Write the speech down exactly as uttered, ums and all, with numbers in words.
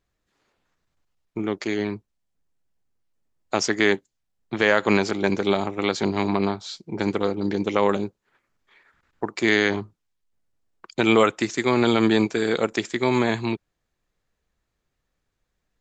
lo que hace que vea con ese lente las relaciones humanas dentro del ambiente laboral. Porque en lo artístico, en el ambiente artístico, me es mu-